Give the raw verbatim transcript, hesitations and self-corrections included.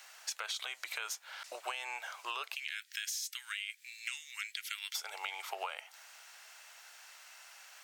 especially because when looking at this story, no one develops in a meaningful way.